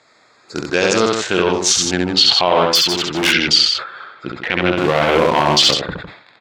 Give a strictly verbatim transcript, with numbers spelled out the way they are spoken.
The desert fills Nim's heart with visions that cannot drive answer.